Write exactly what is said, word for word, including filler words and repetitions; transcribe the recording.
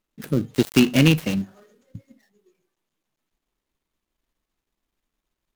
It could just be anything.